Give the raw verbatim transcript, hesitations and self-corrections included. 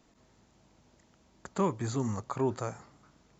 кто безумно круто